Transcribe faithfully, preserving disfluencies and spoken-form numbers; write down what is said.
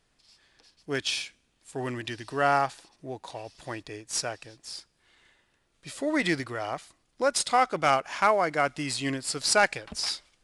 which for when we do the graph, we'll call zero point eight seconds. Before we do the graph, let's talk about how I got these units of seconds.